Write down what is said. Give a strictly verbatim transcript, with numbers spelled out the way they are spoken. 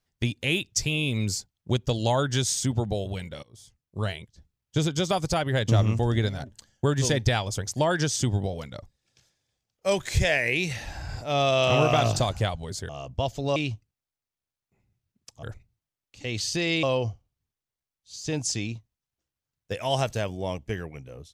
the eight teams with the largest Super Bowl windows ranked. Just, just off the top of your head, Chop, mm-hmm. before we get in that. Where would you so, say Dallas ranks? Largest Super Bowl window. Okay. Uh, we're about to talk Cowboys here. Uh, Buffalo. Sure. K C. Cincy. They all have to have long, bigger windows.